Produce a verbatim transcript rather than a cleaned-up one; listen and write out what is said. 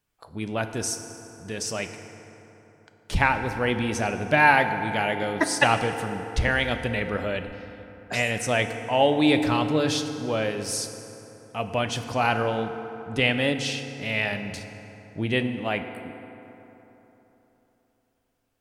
we let this this like cat with rabies out of the bag. We got to go stop it from tearing up the neighborhood. And it's like all we accomplished was a bunch of collateral damage, and we didn't like